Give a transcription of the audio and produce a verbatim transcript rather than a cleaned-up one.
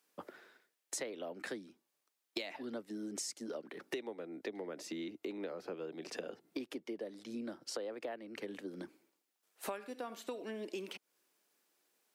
taler om krig. Ja. Uden at vide en skid om det. Det må man, det må man sige. Ingen af os har været i militæret. Ikke det, der ligner. Så jeg vil gerne indkalde et vidne. Folkedomstolen indkalder